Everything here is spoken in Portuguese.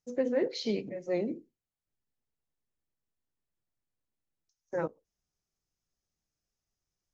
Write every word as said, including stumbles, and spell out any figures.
músicas antigas, hein? Não.